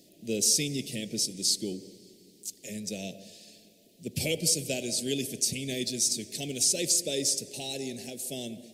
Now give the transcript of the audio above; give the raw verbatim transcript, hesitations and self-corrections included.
the senior campus of the school. And uh, the purpose of that is really for teenagers to come in a safe space to party and have fun